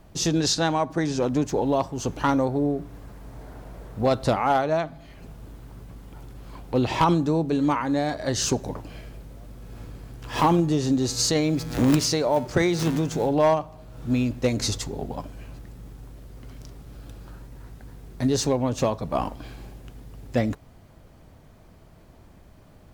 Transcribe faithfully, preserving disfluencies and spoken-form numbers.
In Islam, our praises are due to Allah subhanahu wa ta'ala. Alhamdu bil ma'na al-shukr. Hamd is in the same, when we say all praise is due to Allah, mean thanks is to Allah. And this is what I want to talk about. Thank you.